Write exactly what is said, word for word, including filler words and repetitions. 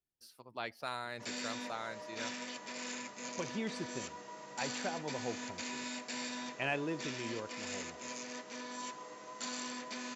like signs and Trump signs, you know. But here's the thing. I travel the whole country, and I lived in New York my whole life.